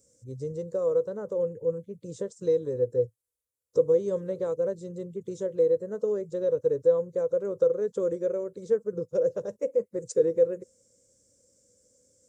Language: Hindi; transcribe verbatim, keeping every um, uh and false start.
ये जिन जिन का हो रहा था ना, तो उन उनकी टी शर्ट्स ले ले रहे थे। तो भाई हमने क्या करा, जिन जिन की टी शर्ट ले रहे थे ना, तो वो एक जगह रख रहे थे। हम क्या कर रहे, उतर रहे, चोरी कर रहे वो टी शर्ट, फिर दोबारा जा रहे फिर चोरी कर रहे।